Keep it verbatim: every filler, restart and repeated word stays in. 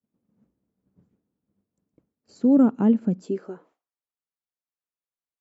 сура аль фатиха